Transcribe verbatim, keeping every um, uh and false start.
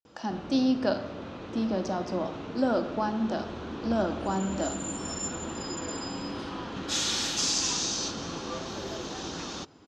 看第一个，第一个叫做乐观的，乐观的。